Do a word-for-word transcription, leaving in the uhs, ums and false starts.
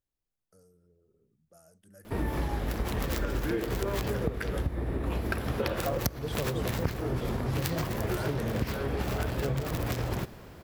euh, bah, de la vie.